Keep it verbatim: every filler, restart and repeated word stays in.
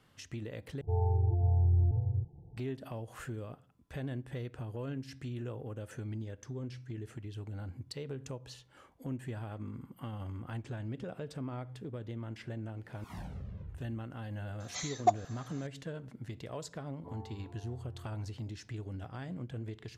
Spiele erklären. Gilt auch für Pen-and-Paper-Rollenspiele oder für Miniaturenspiele, für die sogenannten Tabletops. Und wir haben ähm, einen kleinen Mittelaltermarkt, über den man schlendern kann. Wenn man eine Spielrunde machen möchte, wird die ausgehangen und die Besucher tragen sich in die Spielrunde ein und dann wird gespielt.